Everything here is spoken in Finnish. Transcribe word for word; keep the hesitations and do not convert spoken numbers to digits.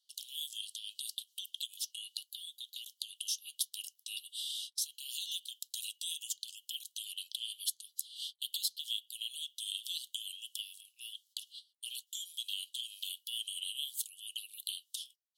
Alueelta on tehty tutkimustyötä kaukokartoituseksperttien sekä helikopteritiedustelupartioiden toimesta, ja keskiviikkona löytyi vihdoin lupaava aukko, jolle kymmenien tonnien painoinen infra voidaan rakentaa.